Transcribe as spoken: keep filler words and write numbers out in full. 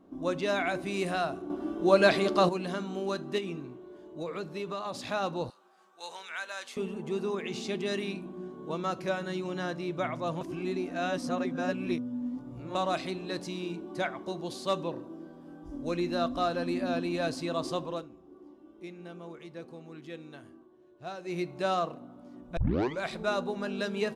وجاع فيها ولحقه الهم والدين وعذب أصحابه وهم على جذوع الشجر، وما كان ينادي بعضهم لآسر بال المرح التي تعقب الصبر، ولذا قال لآل ياسر صبرا إن موعدكم الجنة. هذه الدار أحباب من لم يفعل